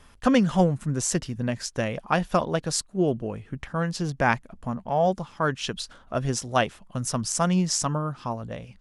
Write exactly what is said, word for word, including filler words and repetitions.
Coming home from the city the next day, I felt like a schoolboy who turns his back upon all the hardships of his life on some sunny summer holiday.